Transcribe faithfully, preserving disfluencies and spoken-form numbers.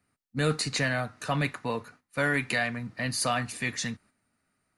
Multi-genre, comic book, furry gaming, and science fiction.